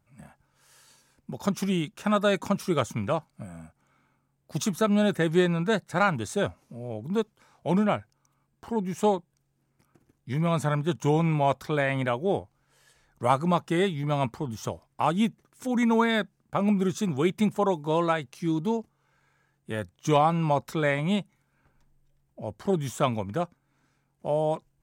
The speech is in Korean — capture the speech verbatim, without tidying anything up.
네. 뭐 컨츄리 캐나다의 컨츄리 같습니다. 네. 구십삼 년에 데뷔했는데 잘 안 됐어요. 어, 근데 어느 날 프로듀서 유명한 사람이죠. 존 머틀랭이라고 락 음악계의 유명한 프로듀서. 아, 이 포리노의 방금 들으신 Waiting for a Girl Like You도 예, 존 머틀랭이 어, 프로듀스한 겁니다. 어,